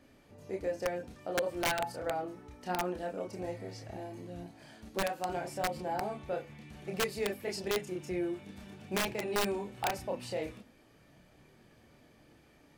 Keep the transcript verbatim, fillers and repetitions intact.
because there are a lot of labs around town that have Ultimakers, and uh, we have one ourselves now, but it gives you a flexibility to make a new ice pop shape.